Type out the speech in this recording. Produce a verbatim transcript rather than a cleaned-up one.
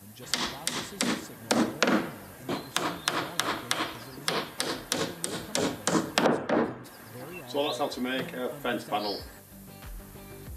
and just processes the signal there and you receive the value as a result. So that's how to make a fence panel.